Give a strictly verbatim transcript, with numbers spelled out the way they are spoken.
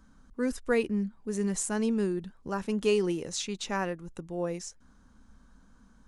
Ruth Brayton was in a sunny mood, laughing gaily as she chatted with the boys.